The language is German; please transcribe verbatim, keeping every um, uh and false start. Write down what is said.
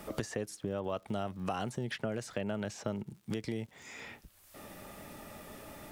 besetzt. Wir erwarten ein wahnsinnig schnelles Rennen. Es sind wirklich